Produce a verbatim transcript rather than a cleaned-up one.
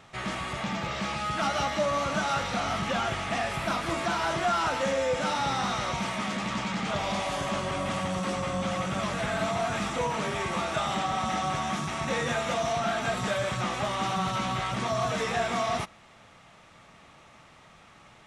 Nada podrá cambiar esta puta realidad. No, no creo en tu igualdad. Viviendo en este jaguar moriremos.